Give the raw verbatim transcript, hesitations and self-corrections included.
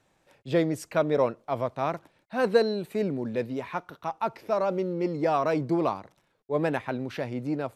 جيمس كاميرون أفاتار، هذا الفيلم الذي حقق أكثر من ملياري دولار ومنح المشاهدين